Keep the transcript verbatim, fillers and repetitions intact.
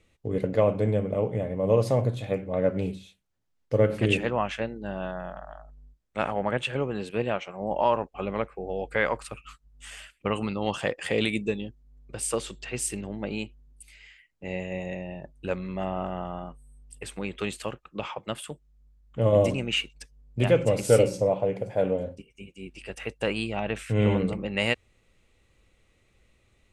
ويرجعوا الدنيا من أول، يعني الموضوع ده أصلا ما كانش حلو، ما عجبنيش. تراك ما كانش حلو فيه. عشان آه، لا هو ما كانش حلو بالنسبه لي عشان هو اقرب، خلي بالك هو واقعي اكتر. برغم ان هو خي- خيالي جدا يعني. بس اقصد تحس ان هم ايه، آه لما اسمه ايه توني ستارك ضحى بنفسه الدنيا اه، مشيت. دي يعني كانت مؤثرة تحسي الصراحة، دي كانت حلوة يعني. دي دي دي, دي كانت حته ايه، عارف اللي هو امم. نظام النهايه.